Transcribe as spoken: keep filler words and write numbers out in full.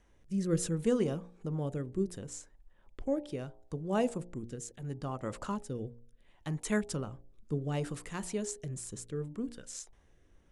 These were Servilia, the mother of Brutus, Porcia, the wife of Brutus and the daughter of Cato, and Tertulla, the wife of Cassius and sister of Brutus.